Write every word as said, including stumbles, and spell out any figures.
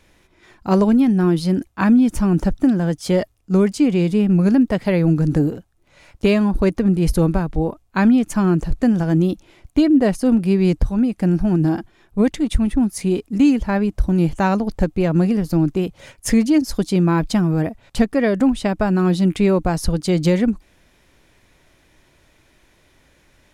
Alognian Nanjin, Amni Chang Tapton Lachi, Lorji Riri, Mulim Takar Yungandu. Deng Huitum di Sombabu, Amni Chang Tapton Lagani, Dim the Sum Givi Tomi Kan Hona, Wutu Chung Chung Tsi, Li Lavi Tony Talo Tapia Magilzonde, Tsujin Soji Map Jangwer, Chakra Rung Shapa Nanjin Trio Basoje Jerim.